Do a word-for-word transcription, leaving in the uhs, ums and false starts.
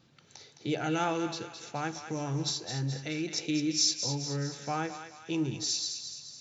He allowed five runs and eight hits over five innings.